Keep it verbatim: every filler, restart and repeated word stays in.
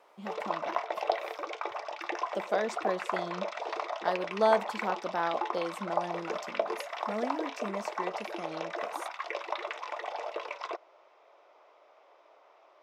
have come back. The first person I would love to talk about is Melanie Martinez. Melanie Martinez grew to fame